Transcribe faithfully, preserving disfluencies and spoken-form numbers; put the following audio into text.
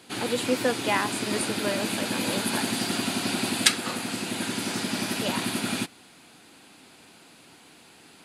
I just refilled gas, and this is what it looks like on the inside. Yeah.